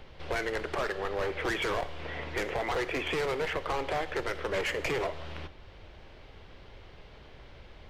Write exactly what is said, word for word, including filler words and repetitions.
Landing and departing runway three zero. Inform A T C on initial contact of information Kilo.